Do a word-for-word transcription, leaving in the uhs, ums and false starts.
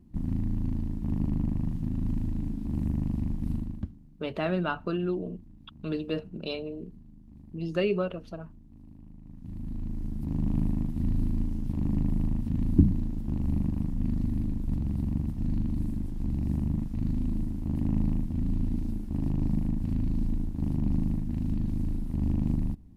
بيتعامل مع كله. مش ب... يعني مش زي بره بصراحة.